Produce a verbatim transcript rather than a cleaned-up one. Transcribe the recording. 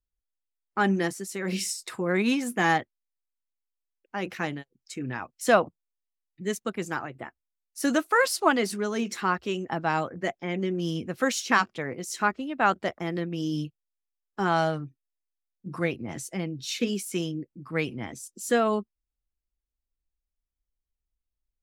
unnecessary stories that I kind of tune out. So this book is not like that. So the first one is really talking about the enemy. The first chapter is talking about the enemy of greatness and chasing greatness. So